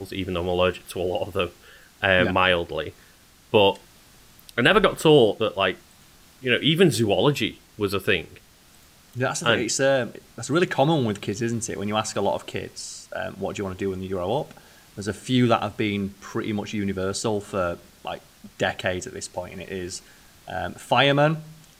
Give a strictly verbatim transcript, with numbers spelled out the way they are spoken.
even though I'm allergic to a lot of them, uh, yeah. mildly. But I never got taught that, like, you know, even zoology was a thing. Yeah, that's the thing. It's um, that's really common with kids, isn't it? When you ask a lot of kids, um, what do you want to do when you grow up? There's a few that have been pretty much universal for like decades at this point, and it is um, fireman,